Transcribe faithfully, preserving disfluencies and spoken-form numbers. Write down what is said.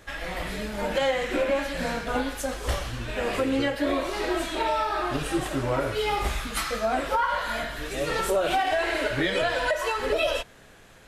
그때 교리하시면 많이 쳤고 본인이 그 Что успеваешь? Успеваю. Время?